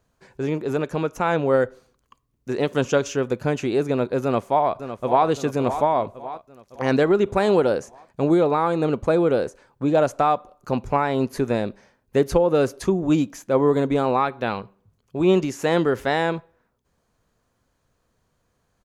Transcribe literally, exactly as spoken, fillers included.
There's going to come a time where the infrastructure of the country is gonna is gonna fall. Of all this shit's gonna fall, and they're really playing with us, and we're allowing them to play with us. We gotta stop complying to them. They told us two weeks that we were gonna be on lockdown. We in December, fam.